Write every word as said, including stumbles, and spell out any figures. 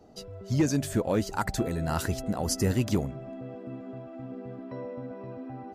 Hier sind für euch aktuelle Nachrichten aus der Region.